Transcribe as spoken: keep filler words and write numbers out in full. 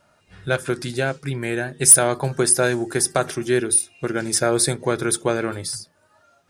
La Flotilla Primera estaba compuesta de buques patrulleros, organizados en cuatro escuadrones.